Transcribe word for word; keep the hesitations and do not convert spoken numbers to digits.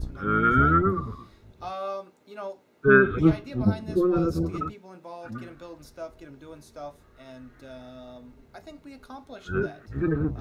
tonight. Um, you know, the idea behind this was to get people involved, get them building stuff, get them doing stuff, and um, I think we accomplished that.